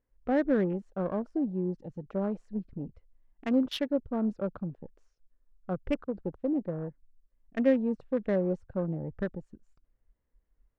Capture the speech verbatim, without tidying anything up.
Barberries are also used as a dry sweetmeat and in sugar plums or comfits, are pickled with vinegar, and are used for various culinary purposes.